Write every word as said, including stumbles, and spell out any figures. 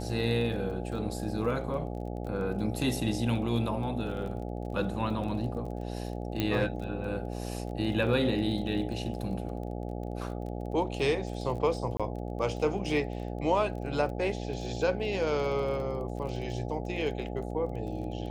euh, tu vois, dans ces eaux-là, quoi. Euh, donc, tu sais, c'est les îles anglo-normandes, euh, bah, devant la Normandie, quoi. Et, ouais. euh, et là-bas, il allait, il allait pêcher le thon, tu vois. Ok, c'est sympa, sympa. Bah, je t'avoue que j'ai, moi, la pêche, j'ai jamais, enfin, euh... j'ai, j'ai tenté quelques fois, mais j'ai